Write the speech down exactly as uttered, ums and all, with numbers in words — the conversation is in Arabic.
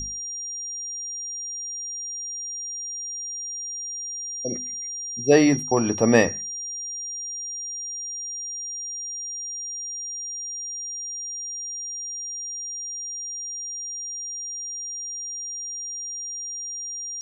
زي الفل تمام.